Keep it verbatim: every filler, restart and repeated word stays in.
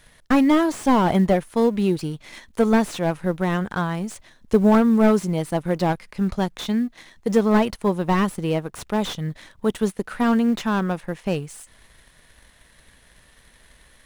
I now saw in their full beauty the lustre of her brown eyes, the warm rosiness of her dark complexion, the delightful vivacity of expression which was the crowning charm of her face.